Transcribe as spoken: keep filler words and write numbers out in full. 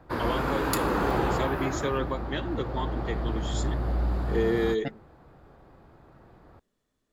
Avantajlı. Sadece bilgisayar olarak bakmayalım da kuantum teknolojisini. Ee,